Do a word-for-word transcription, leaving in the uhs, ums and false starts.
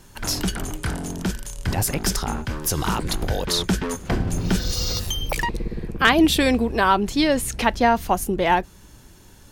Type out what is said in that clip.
Das Extra zum Abendbrot. Einen schönen guten Abend. Hier ist Katja Vossenberg.